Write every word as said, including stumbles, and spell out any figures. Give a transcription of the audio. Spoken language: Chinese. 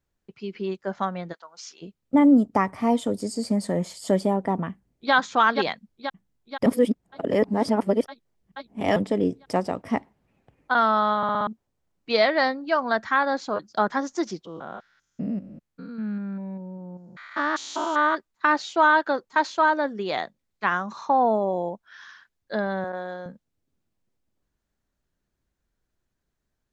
A P P 各方面的东西。那你打开手机之前首首先要干嘛？要刷脸，要要等会儿马上我给，还有这里找找看。呃，别人用了他的手，哦，他是自己做的。嗯嗯，他刷他刷个他刷了脸，然后，呃，